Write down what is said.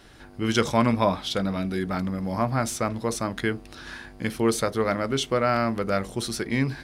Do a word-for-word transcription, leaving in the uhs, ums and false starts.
به ویژه خانم ها شنونده برنامه ما هم هستن. میخواستم که این فرصت رو غنیمت بشمارم و در خصوص این